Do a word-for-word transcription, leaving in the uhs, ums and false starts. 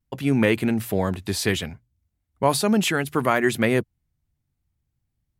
help you make an informed decision. While some insurance providers may